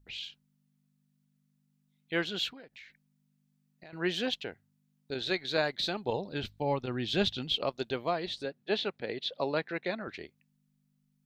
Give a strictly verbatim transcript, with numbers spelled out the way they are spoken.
Here's a switch and resistor. The zigzag symbol is for the resistance of the device that dissipates electric energy.